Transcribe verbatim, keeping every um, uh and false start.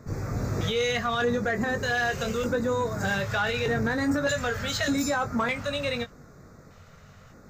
ये हमारे जो बैठे हैं तंदूर पे जो कारीगर है, मैंने इनसे पहले परमिशन ली कि आप माइंड तो नहीं करेंगे।